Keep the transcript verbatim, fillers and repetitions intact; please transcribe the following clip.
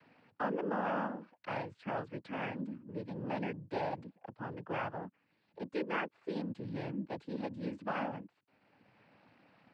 As Charles returned, leaving Leonard dead upon the gravel, it did not seem to him that he had used violence.